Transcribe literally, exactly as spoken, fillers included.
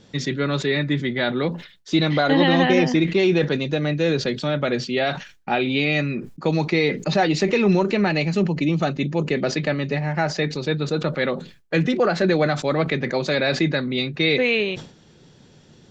principio no sé identificarlo. Sin embargo, tengo que decir que independientemente del sexo me parecía alguien como que, o sea, yo sé que el humor que maneja es un poquito infantil porque básicamente es jaja, sexo, sexo, sexo, pero el tipo lo hace de buena forma que te causa gracia y también que Sí,